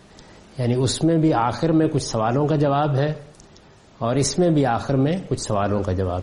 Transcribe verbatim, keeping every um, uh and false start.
यानी उसमें भी आखिर में कुछ सवालों का जवाब है और इसमें भी आखिर में कुछ सवालों का जवाब